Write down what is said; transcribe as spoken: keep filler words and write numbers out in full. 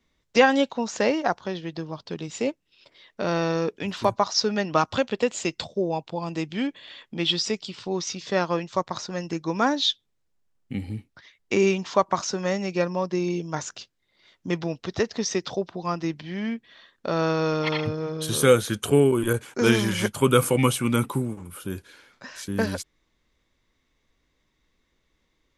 Dernier conseil, après je vais devoir te laisser. Euh, une fois par semaine. Bah, après, peut-être c'est trop hein, pour un début, mais je sais qu'il faut aussi faire euh, une fois par semaine des gommages Mhm. et une fois par semaine également des masques. Mais bon, peut-être que c'est trop pour un début. C'est Euh, ça, c'est trop. il y a- Là, j'ai j'ai trop d'informations d'un coup. C'est, c'est,